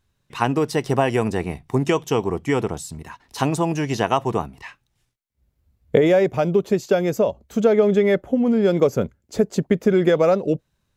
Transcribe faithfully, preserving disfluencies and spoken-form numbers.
반도체 개발 경쟁에 본격적으로 뛰어들었습니다. 장성주 기자가 보도합니다. 에이아이 반도체 시장에서 투자 경쟁에 포문을 연 것은 챗지피티를 개발한 오